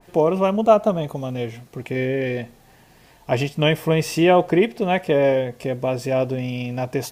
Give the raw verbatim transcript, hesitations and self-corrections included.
Poros vai mudar também com o manejo, porque a gente não influencia o cripto, né, que é, que é baseado em, na textura